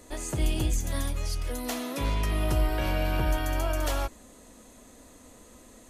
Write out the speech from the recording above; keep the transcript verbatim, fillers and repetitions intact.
These nights don't